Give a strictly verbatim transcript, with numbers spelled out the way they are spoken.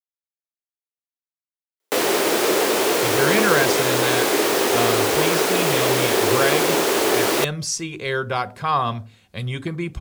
If you're interested in that, uh, please email me at greg at m c air dot com, and you can be